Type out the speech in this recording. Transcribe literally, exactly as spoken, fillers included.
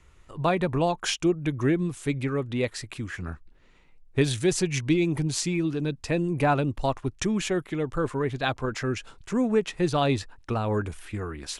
By the block stood the grim figure of the executioner, his visage being concealed in a ten-gallon pot with two circular perforated apertures through which his eyes glowered furiously.